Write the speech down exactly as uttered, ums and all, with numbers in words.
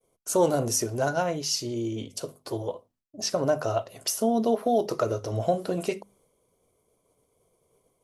そうなんですよ。長いし、ちょっと、しかもなんか、エピソードフォーとかだともう本当に結構